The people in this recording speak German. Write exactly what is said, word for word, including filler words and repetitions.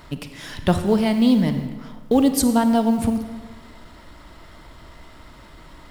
Doch woher nehmen? Ohne Zuwanderung funktioniert